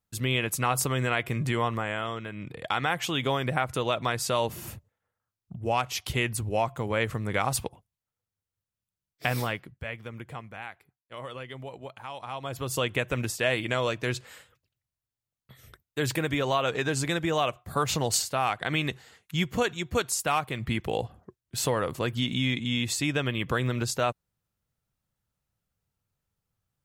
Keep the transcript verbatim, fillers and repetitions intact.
me, and it's not something that I can do on my own. And I'm actually going to have to let myself watch kids walk away from the gospel and like beg them to come back, or like, and what, what how how am I supposed to like get them to stay? You know, like there's there's going to be a lot of there's going to be a lot of personal stock. I mean, you put you put stock in people, sort of like you you you see them and you bring them to stuff.